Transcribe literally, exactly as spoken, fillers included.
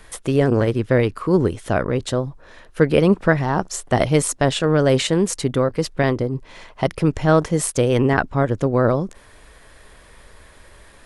the young lady very coolly, thought Rachel, forgetting perhaps that his special relations to Dorcas Brandon had compelled his stay in that part of the world.